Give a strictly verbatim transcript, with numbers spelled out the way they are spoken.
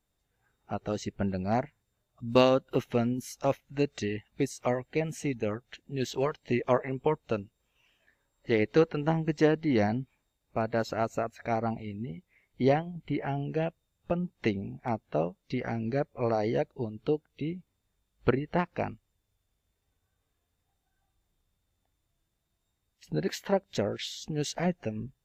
atau si pendengar about events of the day which are considered newsworthy or important, yaitu tentang kejadian pada saat-saat sekarang ini yang dianggap penting atau dianggap layak untuk diberitakan. Generic structures news item